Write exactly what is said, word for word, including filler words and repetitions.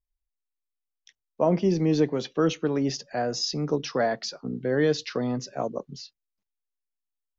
Funky's music was first released as single tracks on various trance albums.